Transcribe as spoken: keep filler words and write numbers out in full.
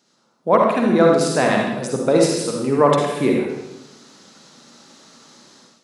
What can we understand as the basis of neurotic fear?